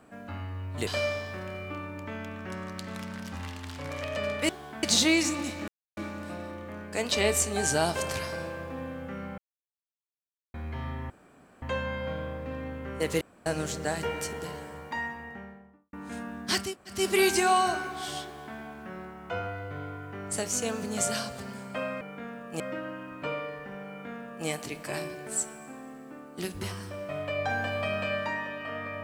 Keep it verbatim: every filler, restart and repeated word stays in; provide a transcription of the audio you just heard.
Ведь жизнь кончается не завтра. Я перестану ждать тебя, а ты, а ты придешь совсем внезапно. Не, не отрекаются, любя.